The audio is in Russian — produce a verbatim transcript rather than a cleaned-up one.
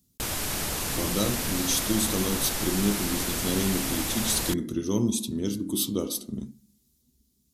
Вода зачастую становится предметом возникновения политической напряженности между государствами.